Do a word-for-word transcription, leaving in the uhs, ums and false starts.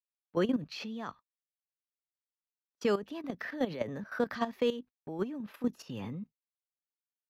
不用吃药。酒店的客人喝咖啡不用付钱。